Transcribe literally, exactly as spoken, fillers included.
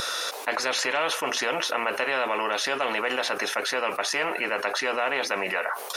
Exercirà les funcions en matèria de valoració del nivell de satisfacció del pacient i detecció d'àrees de millora.